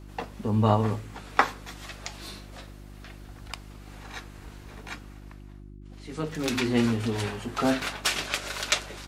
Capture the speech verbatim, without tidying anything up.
Don Paolo. Si fa più il disegno su, su carta.